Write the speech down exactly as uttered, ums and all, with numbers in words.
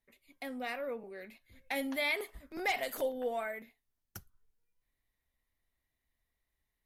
and lateral ward, and then medical ward.